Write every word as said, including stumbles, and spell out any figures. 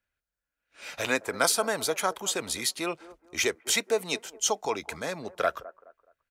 Hned na samém začátku jsem zjistil, že připevnit cokoliv k mému traktu